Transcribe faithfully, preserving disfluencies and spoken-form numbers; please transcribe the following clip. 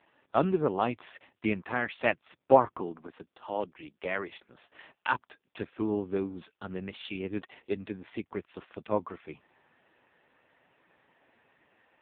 Under the lights, the entire set sparkled with a tawdry garishness, apt to fool those uninitiated into the secrets of photography.